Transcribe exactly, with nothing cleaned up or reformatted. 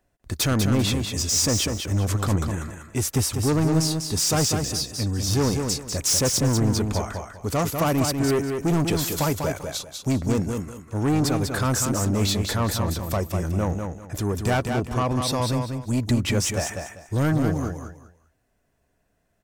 Determination is essential in overcoming them. It's this willingness, decisiveness, and resilience that sets Marines apart. With our fighting spirit, we don't just fight battles, we win them. Marines are the constant our nation counts on to fight the unknown. And through adaptable problem solving, we do just that. Learn more